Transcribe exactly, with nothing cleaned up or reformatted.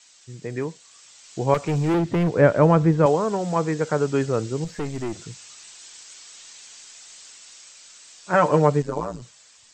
entendeu? O Rock in Rio ele tem, é, é uma vez ao ano ou uma vez a cada dois anos? Eu não sei direito. Ah, é uma vez ao ano?